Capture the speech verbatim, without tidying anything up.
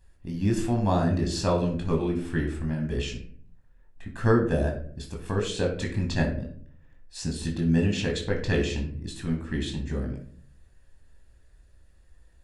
A youthful mind is seldom totally free from ambition. To curb that is the first step to contentment, since to diminish expectation is to increase enjoyment.